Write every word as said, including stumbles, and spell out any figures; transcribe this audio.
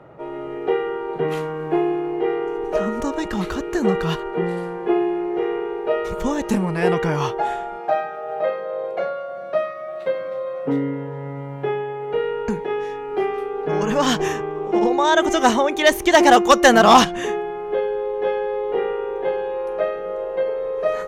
何度目か分かってんのか。覚えてもねえのかよ。俺はお前のことが本気で好きだから怒ってんだろ。